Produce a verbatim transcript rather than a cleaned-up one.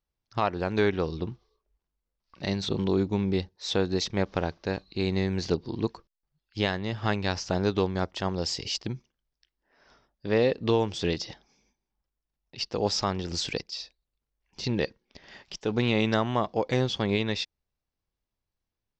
Harbiden de öyle oldum. En sonunda uygun bir sözleşme yaparak da yayın evimizde bulduk. Yani hangi hastanede doğum yapacağımı da seçtim. Ve doğum süreci. İşte o sancılı süreç. Şimdi kitabın yayınlanma, o en son yayın aşaması